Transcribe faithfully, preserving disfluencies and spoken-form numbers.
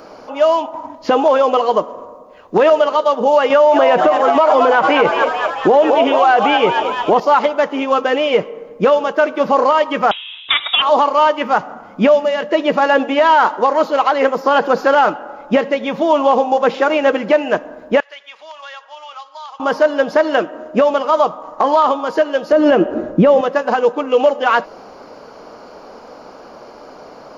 يوم سموه يوم الغضب، ويوم الغضب هو يوم يفر المرء من أخيه وأمه وأبيه وصاحبته وبنيه، يوم ترجف الراجفة الراجفة، يوم يرتجف الأنبياء والرسل عليهم الصلاة والسلام، يرتجفون وهم مبشرين بالجنة، يرتجفون ويقولون اللهم سلم سلم يوم الغضب، اللهم سلم سلم يوم تذهل كل مرضعة